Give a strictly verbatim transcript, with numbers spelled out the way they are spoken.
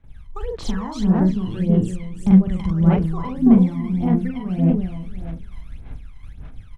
What a child Rosemary is, and what a delightful old man in every way.